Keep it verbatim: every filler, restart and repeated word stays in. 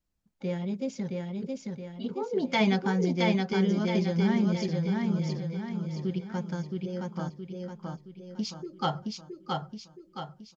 であれですよ、であれですよ、であれですよ。日本みたいな感じでやってるわけじゃないんですよね。作り方、作り方、作り方。一緒か、一緒か、一緒か、一緒か。